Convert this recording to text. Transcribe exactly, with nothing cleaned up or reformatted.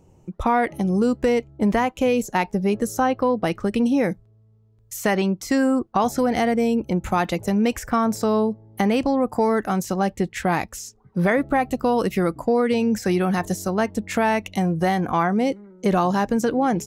part and loop it. In that case, activate the cycle by clicking here. Setting two, also in editing, in Project and Mix console, enable record on selected tracks. Very practical if you're recording so you don't have to select a track and then arm it. It all happens at once.